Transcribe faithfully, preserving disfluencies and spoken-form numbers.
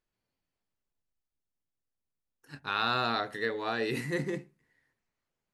Ah, qué guay.